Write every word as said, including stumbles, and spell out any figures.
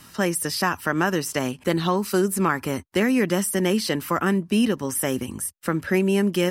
place to shop for Mother's Day than Whole Foods Market. They're your destination for unbeatable savings, from premium gifts